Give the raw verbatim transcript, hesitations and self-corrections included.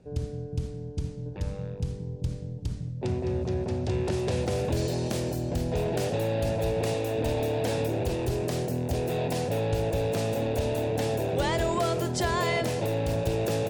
When I was a child,